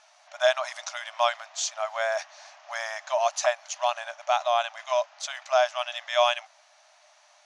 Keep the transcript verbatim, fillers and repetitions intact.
but they're not even including moments, you know, where we've got our tens running at the back line and we've got two players running in behind them.